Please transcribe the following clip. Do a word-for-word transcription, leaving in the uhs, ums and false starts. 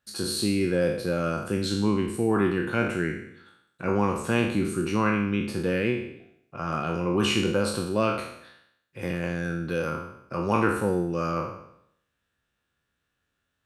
to see that uh, things are moving forward in your country. I want to thank you for joining me today. Uh, I want to wish you the best of luck and uh, a wonderful uh,